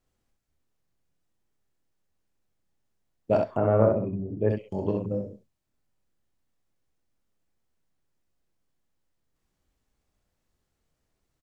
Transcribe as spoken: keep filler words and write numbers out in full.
لا انا بقى بالنسبه لي الموضوع ده.